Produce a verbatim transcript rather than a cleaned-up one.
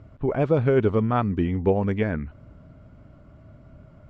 Who ever heard of a man being born again?